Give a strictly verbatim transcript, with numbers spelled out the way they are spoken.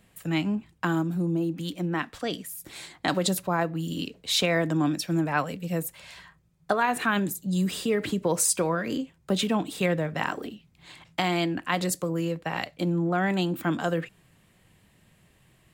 listening um, who may be in that place, which is why we share the Moments from the Valley, because a lot of times you hear people's story, but you don't hear their valley. And I just believe that in learning from other people,